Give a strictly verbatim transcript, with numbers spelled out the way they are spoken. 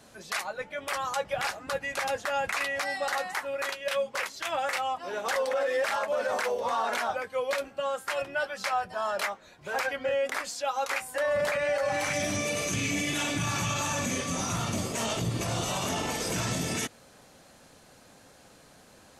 ارجع لك معك احمد نجاتي ومعك سوريا وبشاره الهور يا ابو الهواره لك وانتصرنا بجداره بحكمة الشعب السوري.